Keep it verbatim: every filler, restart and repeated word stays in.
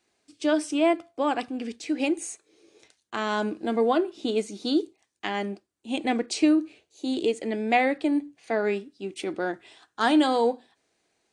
just yet, but I can give you two hints. Um, number one, he is a he, and hint number two, he is an American furry YouTuber. I know